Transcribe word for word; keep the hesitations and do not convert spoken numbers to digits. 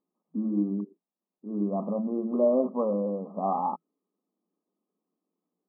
Y, y aprendí inglés pues a,